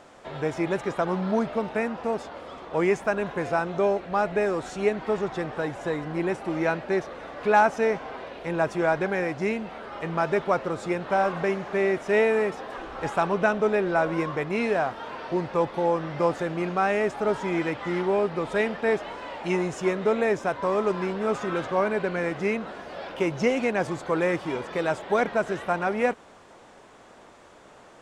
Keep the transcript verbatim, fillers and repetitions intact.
Decirles que estamos muy contentos. Hoy están empezando más de doscientos ochenta y seis mil estudiantes clase en la ciudad de Medellín, en más de cuatrocientas veinte sedes. Estamos dándoles la bienvenida junto con doce mil maestros y directivos docentes y diciéndoles a todos los niños y los jóvenes de Medellín que lleguen a sus colegios, que las puertas están abiertas.